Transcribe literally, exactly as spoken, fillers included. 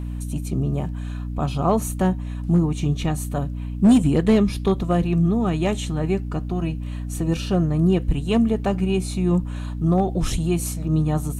Простите меня, пожалуйста, мы очень часто не ведаем, что творим. Ну, а я человек, который совершенно не приемлет агрессию, но уж если меня зацепило,